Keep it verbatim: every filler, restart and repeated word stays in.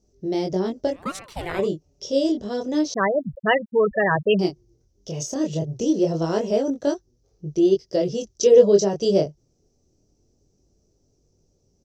मैदान पर कुछ खिलाड़ी खेल भावना शायद घर छोड़कर आते हैं। कैसा रद्दी व्यवहार है उनका, देख कर ही चिढ़ हो जाती है।